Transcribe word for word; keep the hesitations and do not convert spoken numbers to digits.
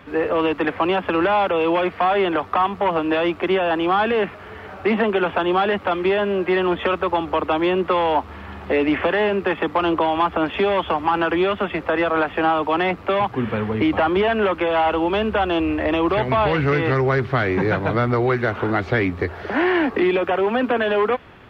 de, o de telefonía celular o de wifi en los campos donde hay cría de animales. Dicen que los animales también tienen un cierto comportamiento eh, diferente, se ponen como más ansiosos, más nerviosos y estaría relacionado con esto. Y también lo que argumentan en, en Europa... Un pollo es que... hecho al wifi, digamos, dando vueltas con aceite. Y lo que argumentan en Europa